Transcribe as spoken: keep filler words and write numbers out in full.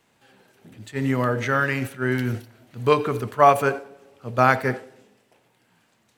We continue our journey through the book of the prophet Habakkuk.